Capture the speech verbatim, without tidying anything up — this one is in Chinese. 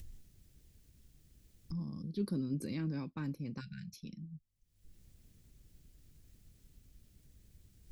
哦，就可能怎样都要半天、大半天。